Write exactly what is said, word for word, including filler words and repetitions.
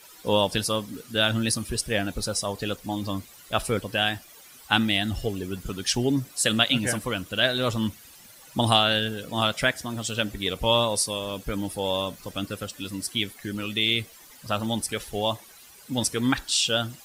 Og av og til så, det er en litt sånn frustrerende prosess av og til at man sånn, jeg har følt at jeg er med i en Hollywood-produksjon, selv om det er ingen okay. som forventer det. Eller sånn, man har, man har et track som man kanskje er kjempegira på, og så prøver man å få toppen til først liksom skrive kul melodi, og så er det sånn vanskelig å få, vanskelig å matche